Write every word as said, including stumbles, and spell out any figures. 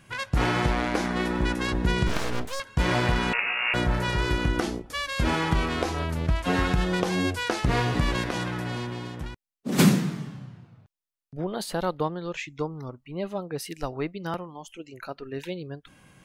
Bună seara, doamnelor și domnilor! Bine v-am găsit la webinarul nostru din cadrul evenimentului